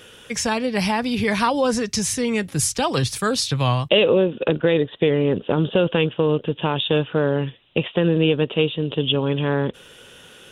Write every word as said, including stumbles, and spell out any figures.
Excited to have you here. How was it to sing at the Stellars, first of all? It was a great experience. I'm so thankful to Tasha for extending the invitation to join her.